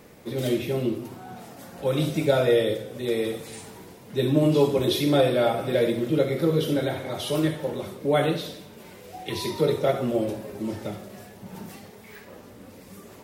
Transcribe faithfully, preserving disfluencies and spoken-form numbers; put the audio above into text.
Una visión holística de, de, del mundo por encima de la, de la agricultura, que creo que es una de las razones por las cuales el sector está como, como está.